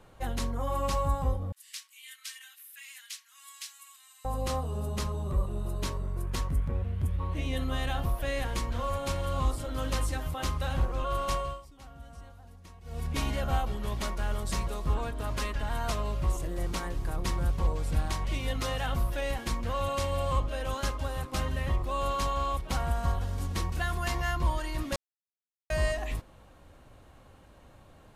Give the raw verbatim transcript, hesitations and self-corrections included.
no. Ella no era fea, no. Ella no era fea, no. Solo le hacía falta ropa. Y llevaba unos pantaloncitos cortos apretados que se le marca una cosa. Ella no era fea, no. Pero después de par de copas entramos en amor y me...